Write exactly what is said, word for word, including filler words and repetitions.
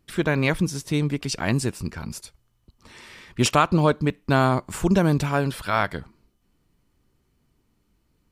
für dein Nervensystem wirklich einsetzen kannst. Wir starten heute mit einer fundamentalen Frage.